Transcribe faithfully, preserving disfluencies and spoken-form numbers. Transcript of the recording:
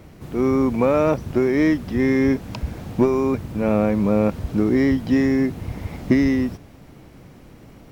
Tu ma Luigi, vui nai ma Luigi, he